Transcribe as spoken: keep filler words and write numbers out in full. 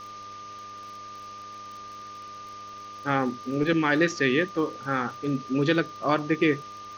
हाँ, मुझे माइलेज चाहिए तो हाँ, इन मुझे लग और देखिए